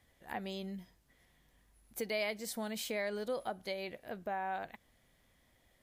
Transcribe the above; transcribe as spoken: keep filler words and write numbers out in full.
I mean, today I just want to share a little update about